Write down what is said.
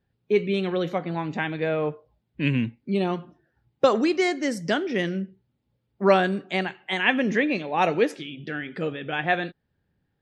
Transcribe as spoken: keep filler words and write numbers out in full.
it being a really fucking long time ago, mm-hmm. you know. But we did this dungeon run, and and I've been drinking a lot of whiskey during COVID, but I haven't